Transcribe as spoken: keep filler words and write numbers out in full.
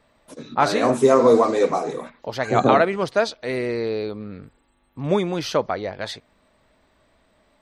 ¿Ah, sí? Un algo igual medio para arriba. O sea que ahora mismo estás eh, muy, muy sopa ya, casi.